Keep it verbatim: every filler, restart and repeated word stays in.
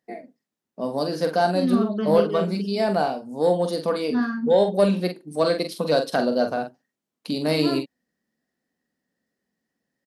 और मोदी सरकार ने जो नोटबंदी बिल्कुल। किया ना, वो मुझे थोड़ी हाँ। वो पॉलिटिक पॉलिटिक्स मुझे अच्छा लगा था, कि हाँ। नहीं